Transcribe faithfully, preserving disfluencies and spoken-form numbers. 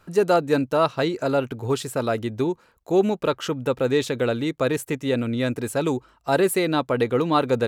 ರಾಜ್ಯದಾದ್ಯಂತ high alert ಘೋಷಿಸಲಾಗಿದ್ದು, ಕೋಮು ಪ್ರಕ್ಷುಬ್ಧ ಪ್ರದೇಶಗಳಲ್ಲಿ ಪರಿಸ್ಥಿತಿಯನ್ನು ನಿಯಂತ್ರಿಸಲು ಅರೆಸೇನಾ ಪಡೆಗಳು ಮಾರ್ಗದರ್ಶಿ